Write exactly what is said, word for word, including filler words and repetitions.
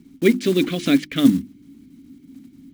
Wait till the Cossacks come.